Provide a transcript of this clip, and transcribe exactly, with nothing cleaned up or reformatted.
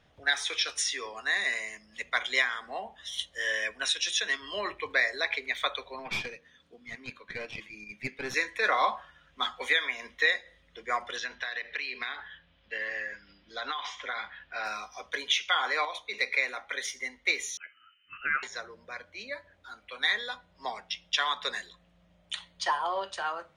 un'associazione, ne parliamo, eh, un'associazione molto bella che mi ha fatto conoscere un mio amico che oggi vi, vi presenterò, ma ovviamente dobbiamo presentare prima eh, la nostra eh, principale ospite, che è la presidentessa Lombardia, Antonella Moggi. Ciao Antonella. Ciao, ciao.